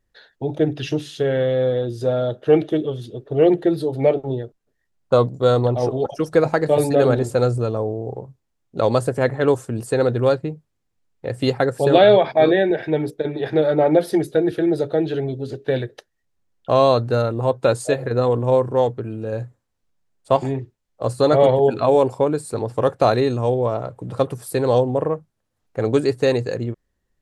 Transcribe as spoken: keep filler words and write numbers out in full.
ممكن تشوف ذا كرونيكل اوف كرونيكلز اوف نارنيا طب آه، ما نشوف او نشوف كده حاجة في ابطال السينما نارنيا. لسه نازلة، لو لو مثلا في حاجة حلوة في السينما دلوقتي، يعني في حاجة في السينما والله هو حلوة. حاليا احنا مستني احنا انا عن نفسي مستني فيلم ذا كانجرينج الجزء الثالث. اه ده اللي هو بتاع السحر ده، واللي هو الرعب اللي... صح. امم اصل انا اه كنت في هو الاول خالص لما اتفرجت عليه، اللي هو كنت دخلته في السينما اول مرة، كان الجزء الثاني تقريبا.